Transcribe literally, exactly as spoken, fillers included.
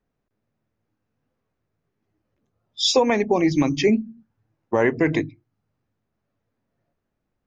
So many ponies munching. Very pretty.